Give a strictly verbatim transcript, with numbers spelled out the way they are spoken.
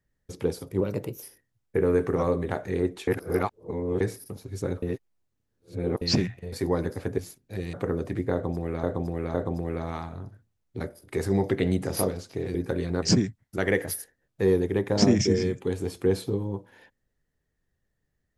Espresso, igual que a ti. Pero de probado, mira, he hecho, o es, no sé si sabes, eh, pero, Sí, eh, es igual de cafetes, eh, pero la típica como la, como la, como la, la que es como pequeñita, ¿sabes? Que es italiana, sí, la greca. Eh, de greca, sí, sí, sí. de, pues de espresso,